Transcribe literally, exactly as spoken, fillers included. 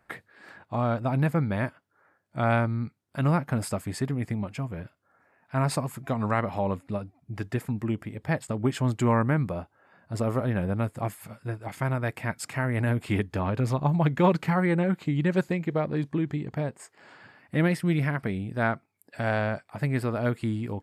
uh, that I never met, um, and all that kind of stuff. You see, I didn't really think much of it. And I sort of got in a rabbit hole of like the different Blue Peter pets. Like, which ones do I remember? As I've, you know, then I've, I've, I found out their cat's Karionoki had died. I was like, oh my God, Karionoki! You never think about those Blue Peter pets. And it makes me really happy that uh, I think it's either Oki or